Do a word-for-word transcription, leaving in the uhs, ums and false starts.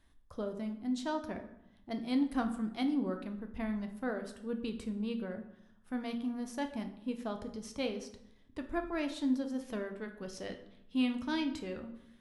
clothing, and shelter. An income from any work in preparing the first would be too meager. For making the second, he felt a distaste. The preparations of the third requisite he inclined to,